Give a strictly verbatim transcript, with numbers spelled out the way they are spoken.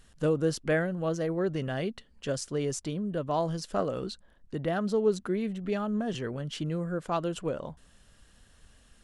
Though this baron was a worthy knight, justly esteemed of all his fellows, the damsel was grieved beyond measure when she knew her father's will.